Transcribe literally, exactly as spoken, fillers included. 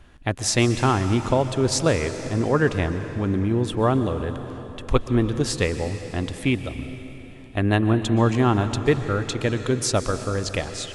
At the same time, he called to a slave and ordered him, when the mules were unloaded, to put them into the stable and to feed them, and then went to Morgiana to bid her to get a good supper for his guest.